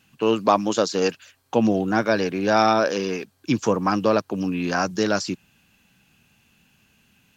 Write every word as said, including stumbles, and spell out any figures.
vamos a hacer como una galería eh, informando a la comunidad de la situación